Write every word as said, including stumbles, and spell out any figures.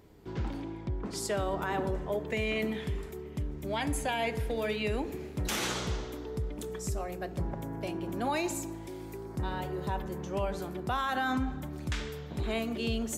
So I will open one side for you. Sorry about the banging noise. Uh, you have the drawers on the bottom, hangings,